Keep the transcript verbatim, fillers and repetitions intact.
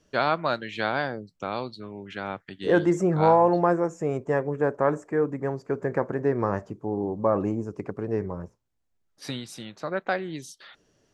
Já, mano, já, tal, eu já Eu peguei desenrolo, carros. mas assim, tem alguns detalhes que eu, digamos que eu tenho que aprender mais, tipo baliza, eu tenho que aprender mais. Sim, sim, são detalhes.